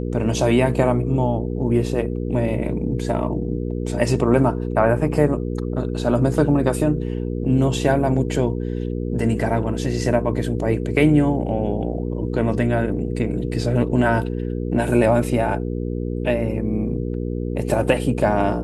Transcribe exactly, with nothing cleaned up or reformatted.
pero no sabía que ahora mismo hubiese eh, o sea, o sea, ese problema. La verdad es que o sea, los medios de comunicación no se habla mucho de Nicaragua. No sé si será porque es un país pequeño o, o que no tenga que, que sea una, una relevancia eh, estratégica